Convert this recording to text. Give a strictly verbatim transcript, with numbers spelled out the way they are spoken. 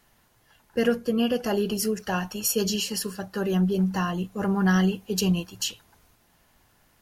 Per ottenere tali risultati si agisce su fattori ambientali, ormonali e genetici.